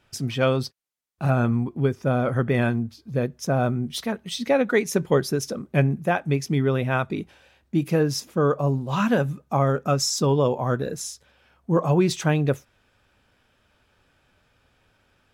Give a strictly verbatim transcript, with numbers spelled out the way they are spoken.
some shows um, with uh, her band that um, she's got, she's got a great support system. And that makes me really happy because for a lot of our uh, solo artists, we're always trying to